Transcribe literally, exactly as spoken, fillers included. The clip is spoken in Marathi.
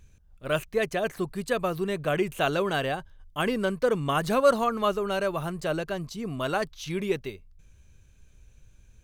रस्त्याच्या चुकीच्या बाजूने गाडी चालवणाऱ्या आणि नंतर माझ्यावर हॉर्न वाजवणाऱ्या वाहनचालकांची मला चीड येते.